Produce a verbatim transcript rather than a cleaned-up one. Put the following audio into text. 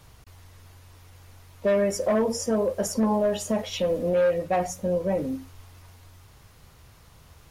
There is also a smaller section near the western rim.